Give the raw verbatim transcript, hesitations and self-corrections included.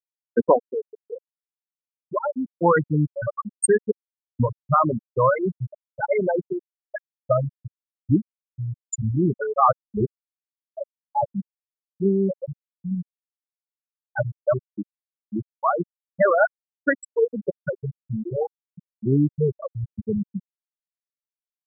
It's also Why origins are uncertain. Most common stories are Dionysus and Sun Greek to mythology and Latin and Aristotle. His wife Hera persuaded the peasants to yield to the of the divinity.